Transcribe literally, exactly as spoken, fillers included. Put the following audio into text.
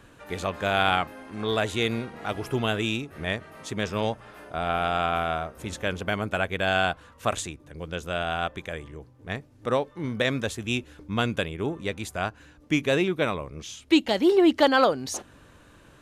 que és el que la gent acostuma a dir, eh? si més no, eh, fins que ens vam enterar que era farcit, en comptes de picadillo. Eh? Però vam decidir mantenir-ho, i aquí està, picadillo i canelons. Picadillo i canelons.